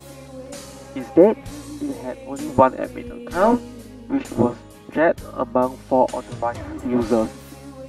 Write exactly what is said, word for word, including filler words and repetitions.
Instead, it had only one admin account, which was shared among four authorized users.